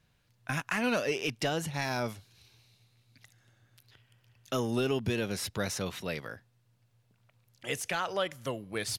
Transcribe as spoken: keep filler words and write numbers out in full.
I, I don't know. It, it does have a little bit of espresso flavor. It's got like the wisp